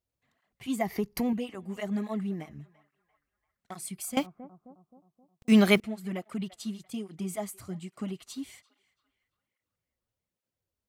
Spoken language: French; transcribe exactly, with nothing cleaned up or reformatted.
puis a fait tomber le gouvernement lui-même. Un succès, une réponse de la collectivité au désastre du collectif.